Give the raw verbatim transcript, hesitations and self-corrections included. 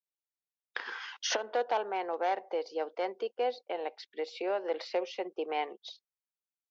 Són totalment obertes i autèntiques en l'expressió dels seus sentiments.